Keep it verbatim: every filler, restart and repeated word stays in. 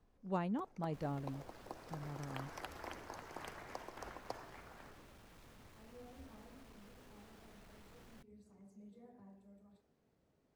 "Why not, my darling?" her mother asked. I'm Lauren Hall, I'm a computer science major at George Washington.